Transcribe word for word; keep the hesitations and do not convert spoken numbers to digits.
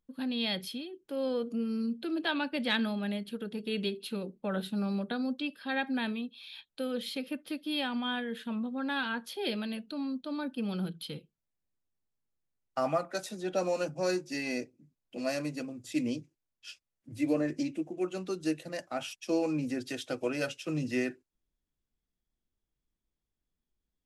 ওখানেই আছি। তো উম, তুমি তো আমাকে জানো, মানে ছোট থেকেই দেখছো পড়াশোনা মোটামুটি খারাপ না আমি। তো সেক্ষেত্রে কি আমার সম্ভাবনা আছে, মানে তুম তোমার কি মনে হচ্ছে? আমার কাছে যেটা মনে হয় যে তোমায় আমি যেমন চিনি, জীবনের এইটুকু পর্যন্ত যেখানে আসছো নিজের চেষ্টা করেই আসছো, নিজের